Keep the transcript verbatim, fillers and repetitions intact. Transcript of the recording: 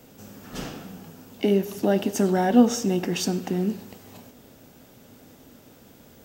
if like it's a rattlesnake or something.